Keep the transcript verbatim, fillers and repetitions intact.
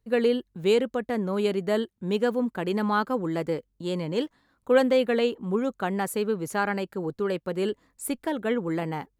குழந்தைகளில் வேறுபட்ட நோயறிதல் மிகவும் கடினமாக உள்ளது, ஏனெனில் குழந்தைகளை முழு கண் அசைவு விசாரணைக்கு ஒத்துழைப்பதில் சிக்கல்கள் உள்ளன.